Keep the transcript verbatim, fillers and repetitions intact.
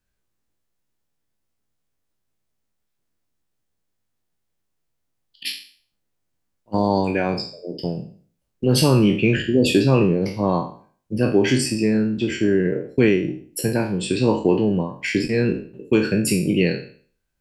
哦，了解，我懂。那像你平时在学校里面的话，你在博士期间就是会参加什么学校的活动吗？时间会很紧一点。